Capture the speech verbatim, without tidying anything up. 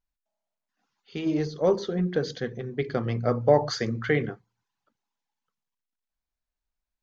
He is also interested in becoming a boxing trainer.